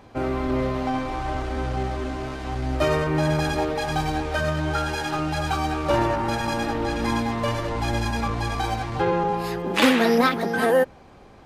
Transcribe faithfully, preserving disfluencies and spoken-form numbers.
We were like a bird.